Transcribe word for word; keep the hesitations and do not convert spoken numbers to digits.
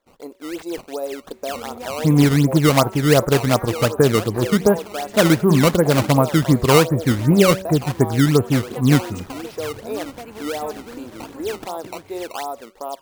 Η ειρηνική διαμαρτυρία πρέπει να προστατεύεται, όπως είπε, θα ληφθούν μέτρα για να σταματήσει η προώθηση της βίας και της εκδήλωσης μίσους.